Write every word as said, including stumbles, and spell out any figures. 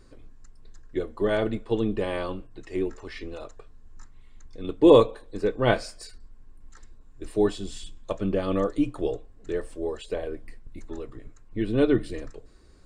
You have gravity pulling down, the tail pushing up. And the book is at rest. The forces up and down are equal, therefore static equilibrium. Here's another example.